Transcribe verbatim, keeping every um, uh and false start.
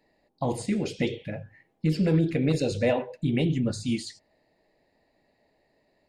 El seu aspecte és una mica més esvelt i menys massís